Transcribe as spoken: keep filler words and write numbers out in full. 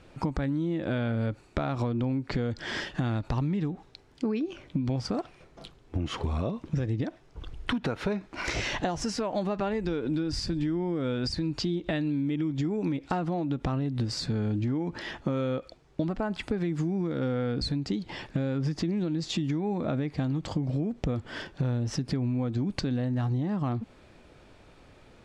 Accompagné euh, par, donc, euh, euh, par Mélo. Oui. Bonsoir. Bonsoir. Vous allez bien ? Tout à fait. Alors ce soir, on va parler de, de ce duo euh, Sunti and Mélo duo, mais avant de parler de ce duo, euh, on va parler un petit peu avec vous, euh, Sunti. Euh, vous étiez venu dans les studios avec un autre groupe, euh, c'était au mois d'août l'année dernière.